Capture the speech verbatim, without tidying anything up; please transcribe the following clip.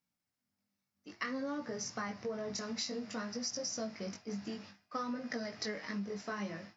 The analogous bipolar junction transistor circuit is the common collector amplifier.